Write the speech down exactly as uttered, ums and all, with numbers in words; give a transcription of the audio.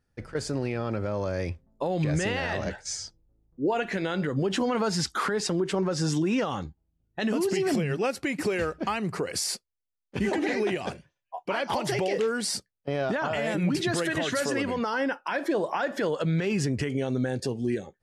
The Chris and Leon of L A. Oh, Jesse man. Alex. What a conundrum. Which one of us is Chris and which one of us is Leon? And who's Let's be even... clear. Let's be clear. I'm Chris. You can be Leon. But I punch boulders. Yeah. yeah. And we just finished Resident Evil nine. I feel I feel amazing taking on the mantle of Leon.